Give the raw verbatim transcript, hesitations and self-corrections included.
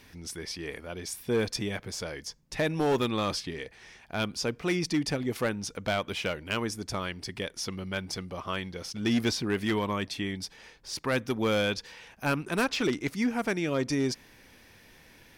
this year. That is thirty episodes, ten more than last year. Um, so please do tell your friends about the show. Now is the time to get some momentum behind us. Leave us a review on iTunes, spread the word. Um, and actually, if you have any ideas